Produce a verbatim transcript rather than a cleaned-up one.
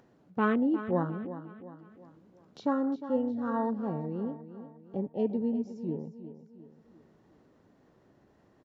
Bani Buang, Chan Keng Hao Harry, and Edwin Siu.